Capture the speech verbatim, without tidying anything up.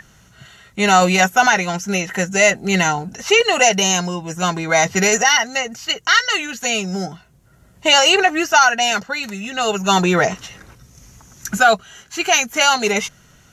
You know, yeah, somebody gonna snitch because that, you know, she knew that damn movie was gonna be ratchet. I, that shit, I knew you seen one. Hell, even if you saw the damn preview, you know it was gonna be ratchet. So she can't tell me that she